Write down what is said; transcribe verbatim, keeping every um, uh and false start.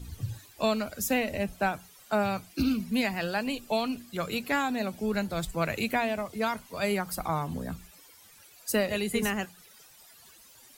on se, että äh, miehelläni on jo ikää, meillä on kuudentoista vuoden ikäero, Jarkko ei jaksa aamuja. Se, eli sinä her-